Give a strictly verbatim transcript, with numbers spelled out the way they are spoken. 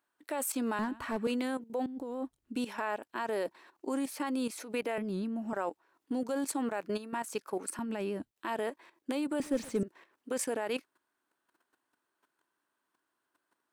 कासिमआ थाबैनो बंग', बिहार आरो उरिछानि सुबेदारनि महराव मुगल सम्राटनि मासिखौ सामलायो आरो नै बोसोरसिम बोसोरारि